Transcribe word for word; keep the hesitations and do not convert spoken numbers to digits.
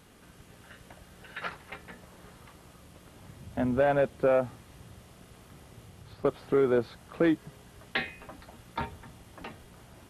And then it uh, slips through this cleat